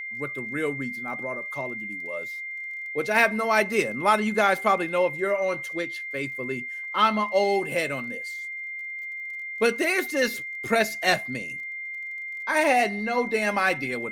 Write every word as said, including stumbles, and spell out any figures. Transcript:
what the real reason I brought up Call of Duty was, which I have no idea. And a lot of you guys probably know if you're on Twitch faithfully, I'm an old head on this. But there's this Press F meme. I had no damn idea what